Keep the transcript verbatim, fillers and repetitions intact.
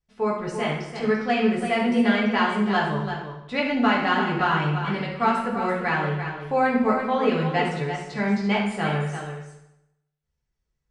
four percent to reclaim the seventy-nine thousand level. Driven by value buying and an across-the-board rally, foreign portfolio investors turned net sellers.